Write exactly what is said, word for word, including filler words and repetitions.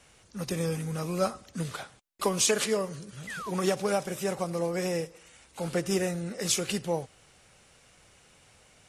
No he tenido ninguna duda, nunca. Con Sergio uno ya puede apreciar cuando lo ve competir en, en su equipo